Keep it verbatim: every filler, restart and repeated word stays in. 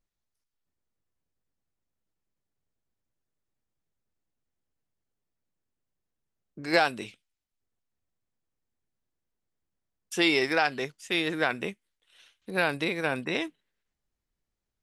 Grande. Sí, es grande. Sí, es grande. Grande, grande.